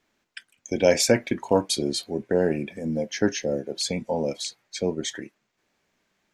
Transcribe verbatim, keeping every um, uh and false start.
The dissected corpses were buried in the churchyard of Saint Olave's, Silver Street.